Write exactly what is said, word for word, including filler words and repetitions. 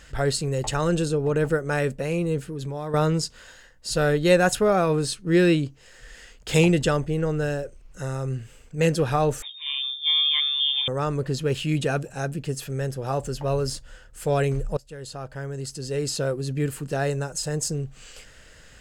posting their challenges or whatever it may have been, if it was my runs. So yeah, that's where I was really keen to jump in on the um, mental health run, because we're huge ab- advocates for mental health as well as fighting osteosarcoma, this disease. So it was a beautiful day in that sense. And